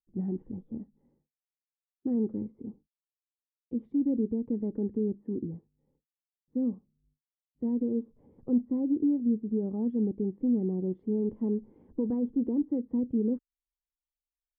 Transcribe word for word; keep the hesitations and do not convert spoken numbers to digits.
eine Handfläche. Nein, Gracie. Ich schiebe die Decke weg und gehe zu ihr. So, sage ich und zeige ihr, wie sie die Orange mit dem Fingernagel schälen kann, wobei ich die ganze Zeit die Luft